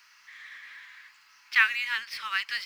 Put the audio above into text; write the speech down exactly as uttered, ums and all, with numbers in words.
চাকরি হাল সবাই তো